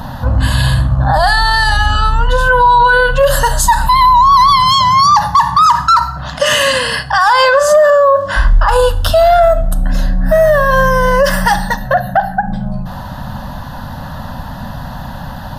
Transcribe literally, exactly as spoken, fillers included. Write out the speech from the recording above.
呃，这是我我的这个I'm so I can't